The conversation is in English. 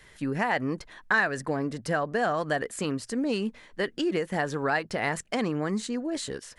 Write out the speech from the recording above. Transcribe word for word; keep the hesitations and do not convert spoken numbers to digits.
If you hadn't, I was going to tell Bill that it seems to me that Edith has a right to ask anyone she wishes.